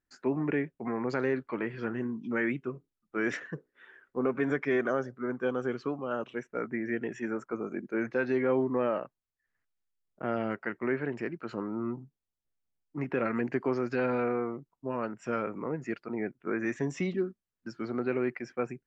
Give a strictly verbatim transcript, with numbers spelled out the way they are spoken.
costumbre, como uno sale del colegio, salen nuevitos, entonces uno piensa que nada, simplemente van a hacer sumas, restas, divisiones y esas cosas, entonces ya llega uno a, a cálculo diferencial y pues son literalmente cosas ya como avanzadas, ¿no? En cierto nivel, entonces es sencillo, después uno ya lo ve que es fácil,